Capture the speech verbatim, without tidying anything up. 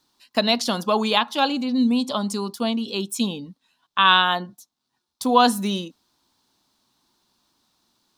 connections, but we actually didn't meet until twenty eighteen. And towards the